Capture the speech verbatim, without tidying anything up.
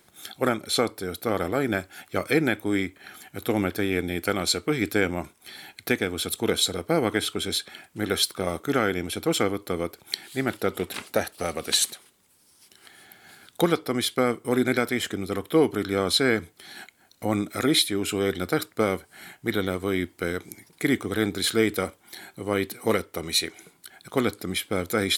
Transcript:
Olen saatejuht Aare Laine ja enne kui toome teieni tänase põhiteema tegevused Kuressaare päevakeskuses, millest ka külainimesed osa võtavad, nimetatud tähtpäevadest. Kolletamispäev oli neljateistkümnendal oktoobril ja see on ristiusueelne tähtpäev, millele võib kirikukalendris leida vaid oletamisi. Kolletamispäev tähistab